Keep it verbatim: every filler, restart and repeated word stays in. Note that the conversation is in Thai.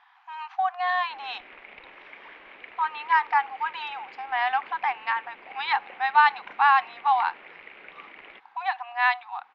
พูดง่ายดิตอนนี้งานการกูก็ดีอยู่ใช่ไหมแล้วถ้าแต่งงานไปกูไม่อยากเป็นแม่บ้านอยู่บ้านนี้เปล่าอ่ะกูอยากทำงานอยู่อ่ะ